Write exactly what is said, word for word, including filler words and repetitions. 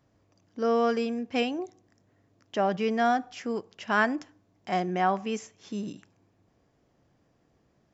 Loh Lik Peng Georgette Chen and Mavis Hee